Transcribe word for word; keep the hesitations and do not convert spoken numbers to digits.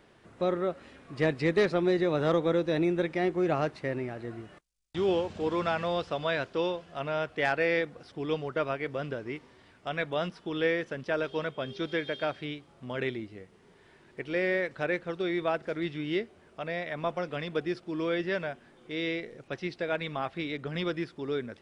પર જે તે સમયે જે વધારો કર્યો તો એની અંદર ક્યાંય કોઈ રાહત છે નહીં આજે બી. જુઓ, કોરોનાનો સમય હતો અને ત્યારે સ્કૂલો મોટા ભાગે બંધ હતી અને બંધ સ્કૂલે સંચાલકોને પંચોતેર ટકા ફી મળેલી છે. એટલે ખરેખર તો એવી વાત કરવી જોઈએ અને એમાં પણ ઘણી બધી સ્કૂલોએ છે ને એ પચીસ ટકાની માફી એ ઘણી બધી સ્કૂલોએ નથી.